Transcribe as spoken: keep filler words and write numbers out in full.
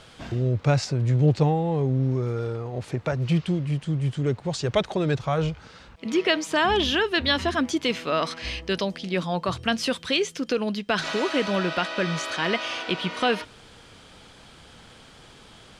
On passe du bon temps, où euh, on ne fait pas du tout, du tout, du tout la course, il n'y a pas de chronométrage. Dit comme ça, je veux bien faire un petit effort. D'autant qu'il y aura encore plein de surprises tout au long du parcours et dont le parc Paul Mistral. Et puis preuve